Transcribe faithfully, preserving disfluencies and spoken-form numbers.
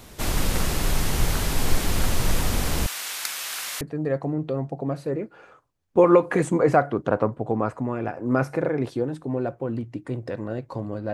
Que tendría como un tono un poco más serio. Por lo que es, exacto, trata un poco más como de la, más que religión, es como la política interna de cómo es la